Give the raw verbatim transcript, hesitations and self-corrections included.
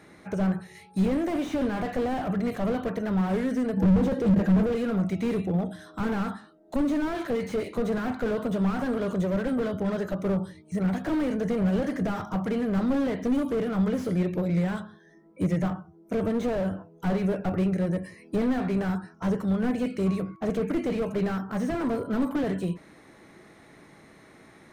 எந்த விஷயம் நடக்கல அப்படின்னு கவலைப்பட்டு நம்ம அழுது இந்த பிரபஞ்சத்தை இந்த கடவுளையும் நம்ம திட்டிருப்போம். ஆனா கொஞ்ச நாள் கழிச்சு, கொஞ்ச நாட்களோ கொஞ்சம் மாதங்களோ கொஞ்சம் வருடங்களோ போனதுக்கு அப்புறம் இது நடக்காம இருந்ததே நல்லதுக்குதான் அப்படின்னு நம்மள எத்தனையோ பேரு நம்மளே சொல்லியிருப்போம் இல்லையா? இதுதான் பிரபஞ்ச அறிவு அப்படிங்கிறது. என்ன அப்படின்னா அதுக்கு முன்னாடியே தெரியும். அதுக்கு எப்படி தெரியும் அப்படின்னா அதுதான் நம்ம நமக்குள்ள இருக்கே.